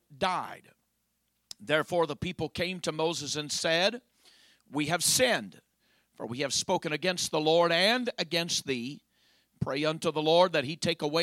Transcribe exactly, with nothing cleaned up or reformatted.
died. Therefore the people came to Moses and said, we have sinned, for we have spoken against the Lord and against thee. Pray unto the Lord that he take away